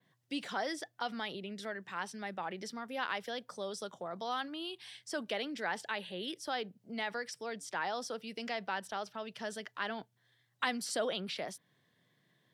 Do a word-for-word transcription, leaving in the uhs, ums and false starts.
because of my eating disordered past and my body dysmorphia, I feel like clothes look horrible on me. So getting dressed, I hate. So I never explored style. So if you think I have bad style, it's probably because like I don't, I'm so anxious.